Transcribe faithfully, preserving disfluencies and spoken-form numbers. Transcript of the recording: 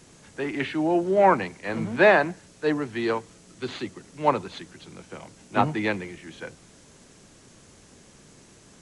They issue a warning, and mm-hmm. then they reveal the secret, one of the secrets in the film, not mm-hmm. the ending, as you said.